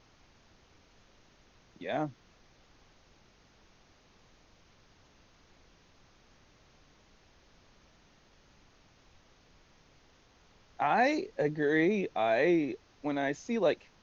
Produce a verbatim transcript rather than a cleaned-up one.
Yeah. I agree. I when I see like